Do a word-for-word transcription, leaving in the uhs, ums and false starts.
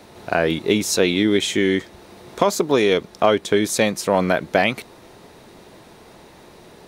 a E C U issue, possibly a O two sensor on that bank.